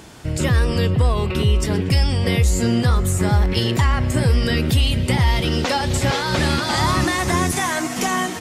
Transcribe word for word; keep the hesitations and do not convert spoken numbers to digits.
장을 보기 전 끝낼 순 없어 이 아픔을 기다린 것처럼.